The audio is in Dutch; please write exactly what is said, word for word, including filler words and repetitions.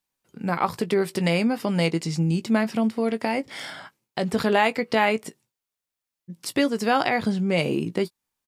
naar achter durf te nemen. Van nee, dit is niet mijn verantwoordelijkheid. En tegelijkertijd speelt het wel ergens mee. Dat